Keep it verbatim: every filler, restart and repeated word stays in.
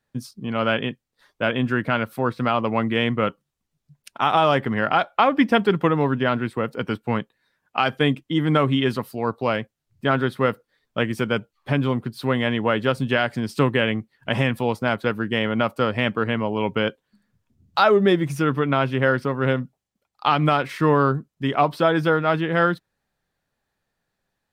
It's, you know, that it, that injury kind of forced him out of the one game, but I, I like him here. I, I would be tempted to put him over DeAndre Swift at this point. I think even though he is a floor play, DeAndre Swift, like you said, that pendulum could swing anyway. Justin Jackson is still getting a handful of snaps every game, enough to hamper him a little bit. I would maybe consider putting Najee Harris over him. I'm not sure the upside is there with Najee Harris.